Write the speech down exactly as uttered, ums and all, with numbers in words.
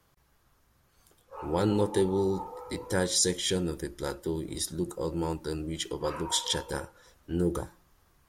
One notable detached section of the plateau is Lookout Mountain which overlooks Chattanooga.